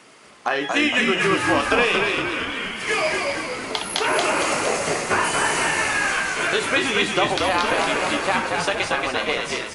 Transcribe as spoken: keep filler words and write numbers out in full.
I think you could choose for three. This basically is double tap. You tap the second time when it hits.